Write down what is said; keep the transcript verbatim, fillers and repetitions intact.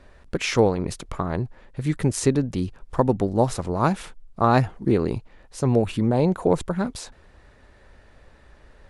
But surely, Mister Pine, have you considered the probable loss of life? Aye, really. Some more humane course, perhaps?